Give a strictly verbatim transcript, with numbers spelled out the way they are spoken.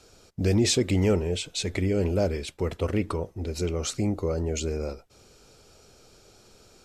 Denise Quiñones se crió en Lares, Puerto Rico desde los cinco años de edad.